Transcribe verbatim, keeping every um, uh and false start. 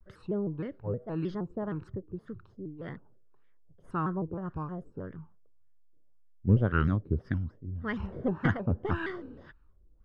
trianglé pour que les gens savent un petit peu plus où qui, euh, qui sont avant par rapport à ça. Là. Moi, j'aurais une autre question aussi. Oui.